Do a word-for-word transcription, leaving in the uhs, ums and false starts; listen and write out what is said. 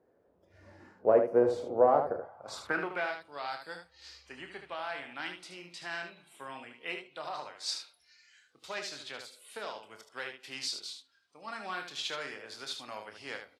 like this rocker, a spindleback rocker that you could buy in nineteen ten for only eight dollars. The place is just filled with great pieces. The one I wanted to show you is this one over here.